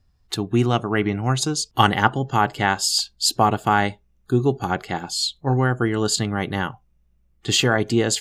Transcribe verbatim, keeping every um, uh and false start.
to We Love Arabian Horses on Apple Podcasts, Spotify, Google Podcasts, or wherever you're listening right now. To share ideas